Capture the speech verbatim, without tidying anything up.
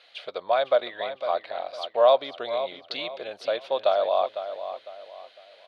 For the Mind Body Green podcast, where I'll be bringing you deep and insightful dialogue